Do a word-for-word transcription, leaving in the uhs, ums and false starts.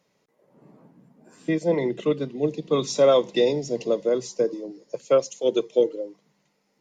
The season included multiple sellout games at LaVell Stadium, a first for the program.